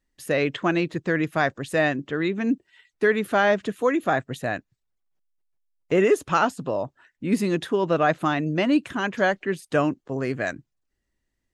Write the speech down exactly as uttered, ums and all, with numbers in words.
say twenty to thirty-five percent or even thirty-five to forty-five percent. It is possible using a tool that I find many contractors don't believe in.